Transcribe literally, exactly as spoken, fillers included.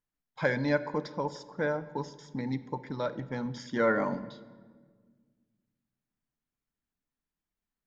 Pioneer Courthouse Square hosts many popular events year-round.